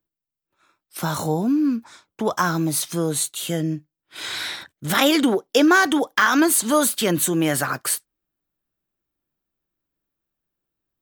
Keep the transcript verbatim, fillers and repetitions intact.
»Warum, du armes Würstchen?« »Weil du immer du armes Würstchen zu mir sagst.«